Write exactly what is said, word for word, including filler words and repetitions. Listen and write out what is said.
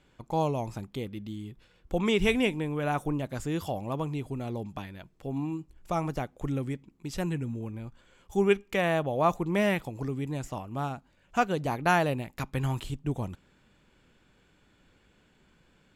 แล้วก็ลองสังเกตดีๆผมมีเทคนิคนึงเวลาคุณอยากจะซื้อของแล้วบางทีคุณอารมณ์ไปเนี่ยผมฟังมาจากคุณลวิทย์มิชชั่นทูเดอะมูนนะคุณลวิทย์แกบอกว่าคุณแม่ของคุณลวิทย์เนี่ยสอนว่าถ้าเกิดอยากได้อะไรเนี่ยกลับไปลองคิดดูก่อน